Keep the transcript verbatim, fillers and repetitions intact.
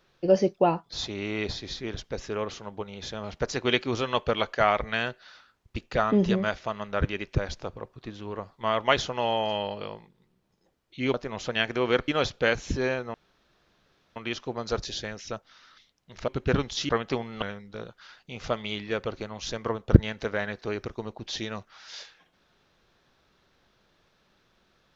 queste cose qua. Sì, sì, sì, le spezie loro sono buonissime. Le spezie quelle che usano per la carne, piccanti, a Mhm. me fanno andare via di testa, proprio, ti giuro. Ma ormai sono... Io infatti non so neanche, devo aver vino e spezie, non, non riesco a mangiarci senza. Infatti peperoncino, probabilmente un in famiglia, perché non sembro per niente veneto io per come cucino.